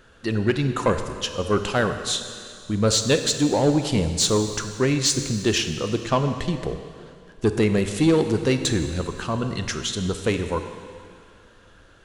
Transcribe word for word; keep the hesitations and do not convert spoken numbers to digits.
In ridding Carthage of her tyrants, we must next do all we can so to raise the condition of the common people, that they may feel that they too have a common interest in the fate of our